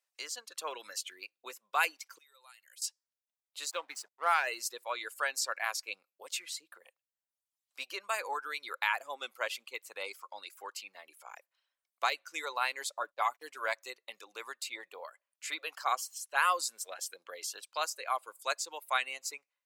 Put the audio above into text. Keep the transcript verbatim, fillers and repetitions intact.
isn't a total mystery with Bite clear aligners. Just don't be surprised if all your friends start asking, what's your secret? Begin by ordering your at-home impression kit today for only fourteen ninety-five dollars. Bite clear aligners are doctor-directed and delivered to your door. Treatment costs thousands less than braces, plus they offer flexible financing